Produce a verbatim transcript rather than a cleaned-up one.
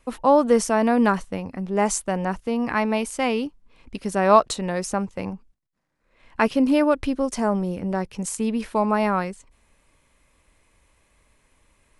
Of all this I know nothing, and less than nothing I may say, because I ought to know something. I can hear what people tell me, and I can see before my eyes.